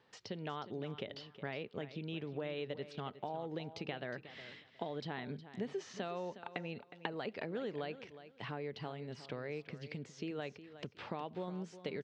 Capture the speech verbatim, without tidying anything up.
to not to link, not it, link it, right? Like right? you need like a way that it's not all linked together, together all the time. All the time. This is so, this is so I, mean, I mean, I like, I really like, like how you're telling this story because you can see like the problems that you're